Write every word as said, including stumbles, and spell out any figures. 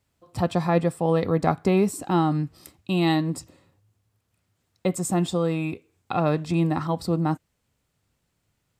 tetrahydrofolate reductase. Um, and it's essentially a gene that helps with methylation